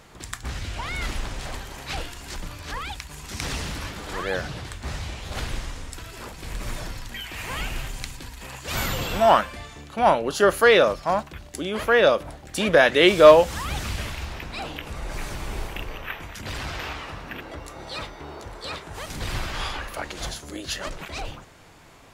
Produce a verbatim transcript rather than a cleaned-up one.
Over there. Come on. Come on. What you afraid of, huh? What are you afraid of? T-Bat, there you go. If I could just reach him.